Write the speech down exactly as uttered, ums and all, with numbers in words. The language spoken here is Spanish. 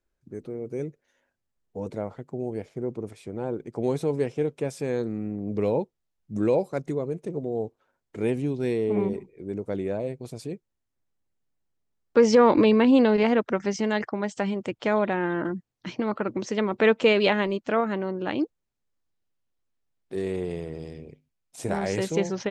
director de hotel, o trabajar como viajero profesional, eh, como esos viajeros que hacen blog, blog antiguamente, como review Mm, de, de localidades, cosas así. Pues yo me imagino viajero profesional como esta gente que ahora, ay, no me acuerdo cómo se llama, pero que viajan y trabajan online. Eh, No ¿será sé si eso eso?